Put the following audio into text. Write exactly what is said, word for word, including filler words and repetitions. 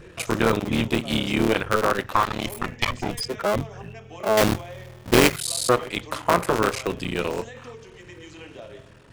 we're going to leave the E U and hurt our economy for decades to come. Um, they've struck a controversial deal